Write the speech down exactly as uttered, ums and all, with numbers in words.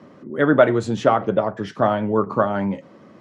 Everybody was in shock. The doctor's crying. We're crying.